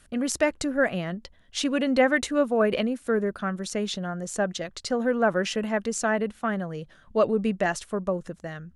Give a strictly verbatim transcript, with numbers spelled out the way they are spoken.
In respect to her aunt, she would endeavor to avoid any further conversation on the subject till her lover should have decided finally what would be best for both of them.